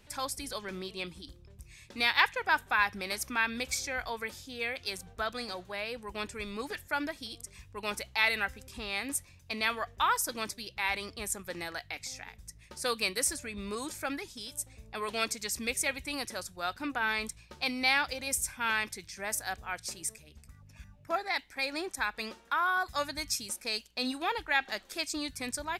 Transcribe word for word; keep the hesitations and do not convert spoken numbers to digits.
Toast these over medium heat. Now after about five minutes, my mixture over here is bubbling away. We're going to remove it from the heat. We're going to add in our pecans, and now we're also going to be adding in some vanilla extract. So again, this is removed from the heat, and we're going to just mix everything until it's well combined. And now it is time to dress up our cheesecake. Pour that praline topping all over the cheesecake, and you want to grab a kitchen utensil like